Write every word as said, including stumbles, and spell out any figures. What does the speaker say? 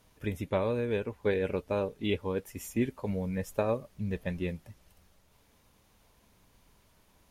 El Principado de Eber fue derrotado y dejó de existir como un estado independiente.